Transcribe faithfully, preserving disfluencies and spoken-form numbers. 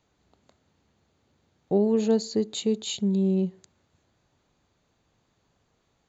ужасы чечни